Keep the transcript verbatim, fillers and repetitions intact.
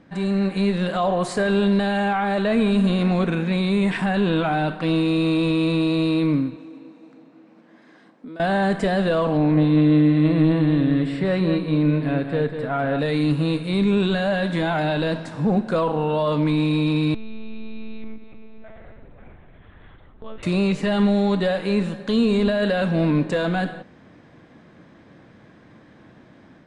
إذ أرسلنا عليهم الريح العقيم ما تذر من شيء أتت عليه إلا جعلته كالرميم وفي ثمود إذ قيل لهم تمتعوا